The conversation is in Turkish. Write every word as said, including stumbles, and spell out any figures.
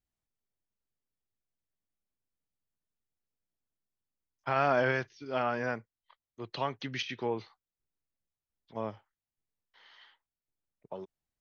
Ha evet aynen. Bu tank gibi bir şey kol. Ha,